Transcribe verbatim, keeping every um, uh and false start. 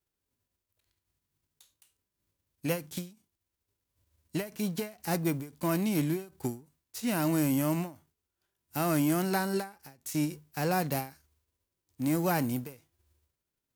Lẹ́kí. Lẹ́kí jẹ́ agbègbè kan ní ìlú Èkó tí àwọn èèyàn mọ̀. Àwọn èèyàn ńláńlá àti aládàáni wà níbẹ̀.